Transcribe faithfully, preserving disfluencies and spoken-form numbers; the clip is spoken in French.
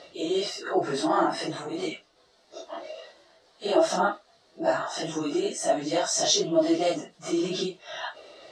Et au besoin, faites-vous aider. Et enfin, bah, faites-vous aider, ça veut dire sachez demander de l'aide, déléguer.